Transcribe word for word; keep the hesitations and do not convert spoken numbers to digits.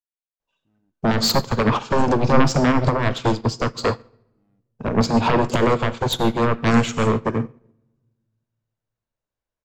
منصات كده حرفيا اللي بيتابع مثلا معايا بيتابع على الفيس بس أقصى، يعني مثلا يحاول يطلع لايف على الفيس ويجيب معايا شوية كده.